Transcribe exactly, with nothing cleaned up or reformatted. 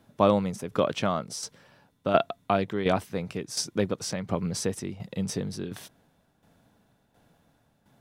by all means they've got a chance. But I agree. I think it's they've got the same problem as City in terms of